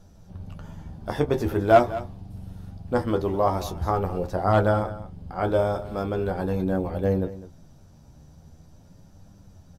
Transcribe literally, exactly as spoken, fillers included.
أحبتي في الله، نحمد الله سبحانه وتعالى على ما من علينا وعلينا